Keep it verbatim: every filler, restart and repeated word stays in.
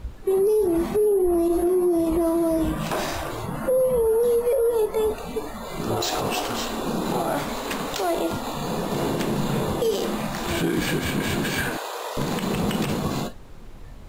Las costas. Sí, sí, sí, sí.